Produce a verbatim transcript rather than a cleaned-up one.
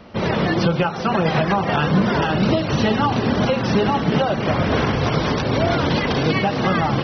Ce garçon est vraiment un, un excellent, excellent pilote. Le quatre-vingts.